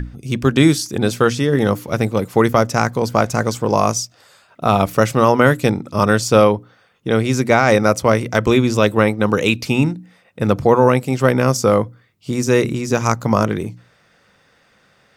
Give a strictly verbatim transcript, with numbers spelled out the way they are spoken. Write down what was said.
he produced in his first year, you know, I think like forty-five tackles, five tackles for loss, uh, freshman All-American honor. So, you know, he's a guy, and that's why he, I believe he's like ranked number eighteen in the portal rankings right now. So he's a he's a hot commodity.